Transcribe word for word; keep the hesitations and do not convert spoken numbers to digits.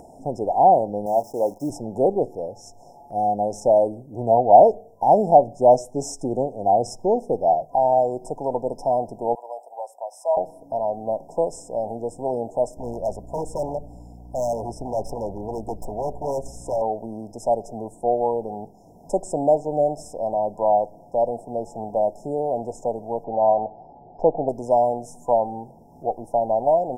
printed iron and actually like do some good with this. And I said, you know what? I have just this student in our school for that. I took a little bit of time to go over to Lincoln West myself, and I met Chris, and he just really impressed me as a person, and he seemed like someone who would be really good to work with, so we decided to move forward and took some measurements, and I brought that information back here and just started working on taking the designs from what we found online and